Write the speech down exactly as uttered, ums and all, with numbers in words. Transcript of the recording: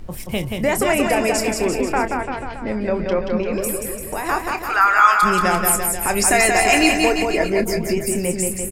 of ten. There's so many damaged people. In fact, let me not drop names. But I have people around me that have decided that anybody they are going to date next